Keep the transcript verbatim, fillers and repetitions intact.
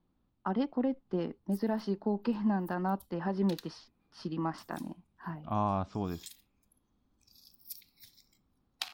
あれこれって珍しい光景なんだなって初めて知りましたね。はい。ああ、そうです。